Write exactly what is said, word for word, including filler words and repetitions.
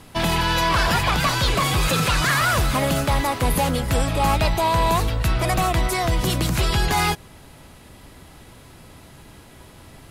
ハロウィン玉風に吹かれて奏でる